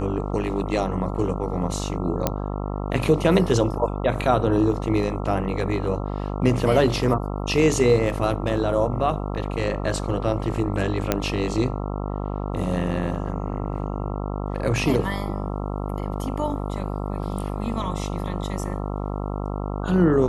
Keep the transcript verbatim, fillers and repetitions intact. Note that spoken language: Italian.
hollywoodiano, ma quello poco ma sicuro, è che ultimamente si è un po' fiaccato negli ultimi vent'anni, capito? Mentre magari il cinema francese fa bella roba, perché escono tanti film belli francesi. Ehm, È Eh, uscito. ma è- tipo, cioè, qui conosci di francese? Allora.